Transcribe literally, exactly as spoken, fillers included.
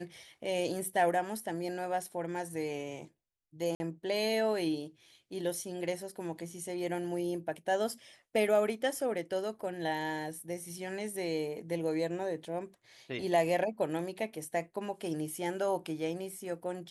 eh, instauramos también nuevas formas de, de empleo y, y los ingresos como que sí se vieron muy impactados, pero ahorita sobre todo con las decisiones de, del gobierno de Trump y Sí, la guerra económica que está como que iniciando o que ya inició con